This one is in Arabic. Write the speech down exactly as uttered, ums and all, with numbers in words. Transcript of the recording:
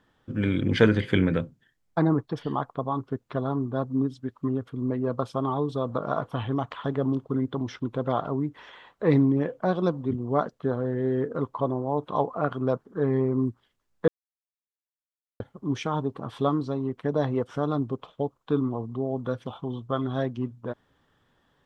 لمشاهدة الفيلم ده. أنا متفق معاك طبعا في الكلام ده بنسبة مية في المية، بس أنا عاوز أبقى أفهمك حاجة ممكن أنت مش متابع قوي. إن أغلب دلوقتي آه، القنوات أو أغلب آم، مشاهدة أفلام زي كده هي فعلا بتحط الموضوع ده في حسبانها جدا.